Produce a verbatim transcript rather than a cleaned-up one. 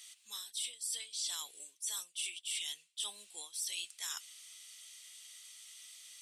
麻雀虽小，五脏俱全；中国虽大，